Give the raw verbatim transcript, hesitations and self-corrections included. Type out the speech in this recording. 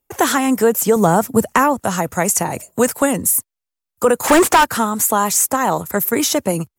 Get the high-end goods you'll love without the high price tag with Quince. Go to quince.com slash style for free shipping